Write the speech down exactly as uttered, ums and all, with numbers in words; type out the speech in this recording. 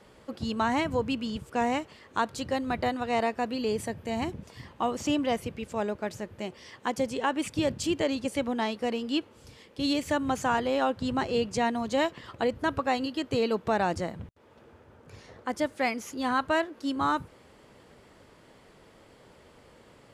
तो कीमा है वो भी बीफ का है, आप चिकन मटन वगैरह का भी ले सकते हैं और सेम रेसिपी फॉलो कर सकते हैं। अच्छा जी, अब इसकी अच्छी तरीके से भुनाई करेंगी कि ये सब मसाले और कीमा एक जान हो जाए और इतना पकाएंगे कि तेल ऊपर आ जाए। अच्छा फ्रेंड्स, यहाँ पर कीमा